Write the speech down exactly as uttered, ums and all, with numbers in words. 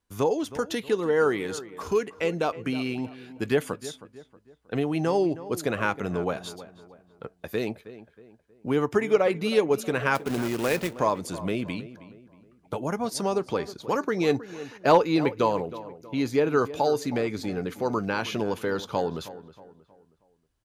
those particular areas could end up being the difference. I mean, we know what's going to happen in the West, I think. We have a pretty good idea what's going to happen in the Atlantic provinces, maybe. But what about some other places? I want to bring in L. Ian MacDonald. He is the editor of Policy Magazine and a former national affairs columnist.